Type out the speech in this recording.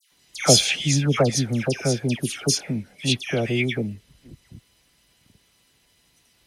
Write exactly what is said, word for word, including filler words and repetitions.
Das Fiese bei diesem Wetter sind die Pfützen, nicht der Regen.